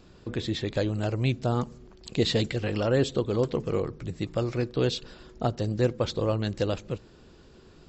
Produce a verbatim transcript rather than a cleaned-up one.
Que si se cae una ermita, que si hay que arreglar esto, que lo otro, pero el principal reto es atender pastoralmente a las personas.